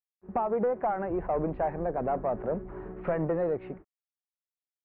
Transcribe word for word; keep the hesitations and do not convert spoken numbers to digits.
അപ്പൊ അവിടേക്കാണ് ഈ സൗബിൻ ഷാഹിറിന്റെ കഥാപാത്രം ഫ്രണ്ടിനെ രക്ഷിക്കുന്നത്.